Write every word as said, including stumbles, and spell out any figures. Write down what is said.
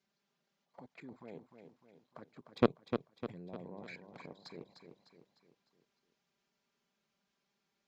Ocuvite, Pachuca, and La Roche-Posay.